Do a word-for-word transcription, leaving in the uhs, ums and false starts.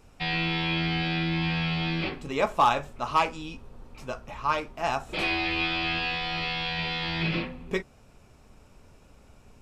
to the F five, the high E to the high F. Pick